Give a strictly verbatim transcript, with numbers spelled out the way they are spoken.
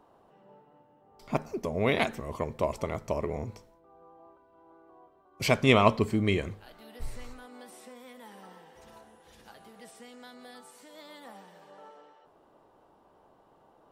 Hát nem tudom, hogy el akarom tartani a Targont. És hát nyilván attól függ, mi jön.